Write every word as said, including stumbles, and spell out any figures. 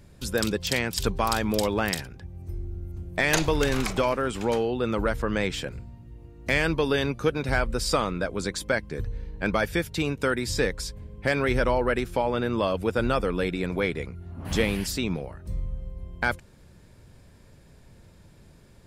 gives them the chance to buy more land. Anne Boleyn's daughter's role in the Reformation. Anne Boleyn couldn't have the son that was expected, and by fifteen thirty-six, Henry had already fallen in love with another lady-in-waiting, Jane Seymour. After